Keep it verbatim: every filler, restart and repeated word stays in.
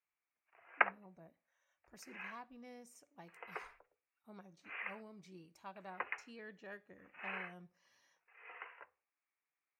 you know, but Pursuit of Happiness, like, oh my, O M G, talk about tear jerker. Um,